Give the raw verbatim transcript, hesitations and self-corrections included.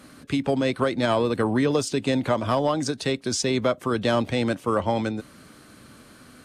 people make right now, like a realistic income? How long does it take to save up for a down payment for a home in the